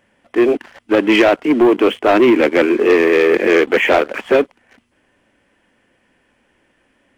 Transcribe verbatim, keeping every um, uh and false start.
لە دژاتی بۆ دۆستانی لەگەڵ بەشار ئەسەد